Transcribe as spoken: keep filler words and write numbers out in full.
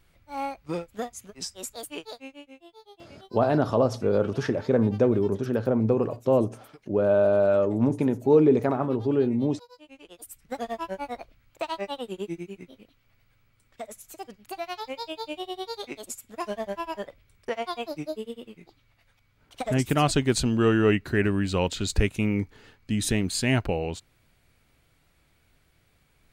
وانا خلاص في الرتوش الاخيره من الدوري والرتوش الاخيره من دوري الابطال و... وممكن كل اللي كان عمله طول الموسم Now you can also get some really, really creative results just taking these same samples